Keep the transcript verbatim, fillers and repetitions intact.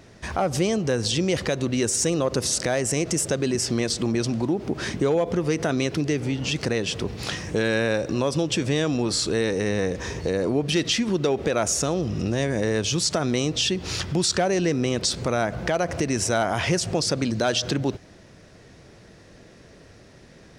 Há vendas de mercadorias sem notas fiscais entre estabelecimentos do mesmo grupo e o aproveitamento indevido de crédito. É, nós não tivemos... É, é, o objetivo da operação, né, é justamente buscar elementos para caracterizar a responsabilidade tributária